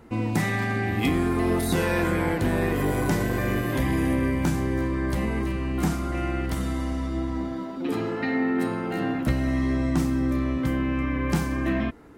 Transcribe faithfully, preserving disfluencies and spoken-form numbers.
You serenade.